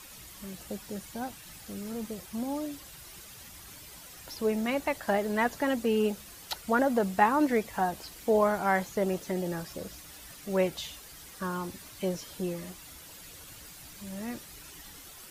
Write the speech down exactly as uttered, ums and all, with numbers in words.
and pick this up a little bit more. So we made that cut, and that's going to be one of the boundary cuts for our semitendinosus, which um, is here. All right.